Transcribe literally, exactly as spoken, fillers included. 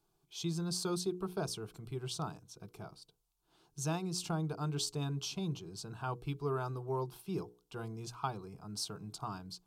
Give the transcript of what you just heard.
She's an associate professor of computer science at KAUST. Zhang is trying to understand changes in how people around the world feel during these highly uncertain times